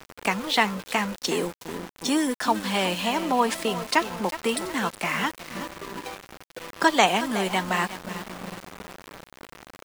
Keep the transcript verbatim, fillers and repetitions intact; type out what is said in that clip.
cắn răng cam chịu, chứ không hề hé môi phiền trách một tiếng nào cả. Có lẽ người đàn bà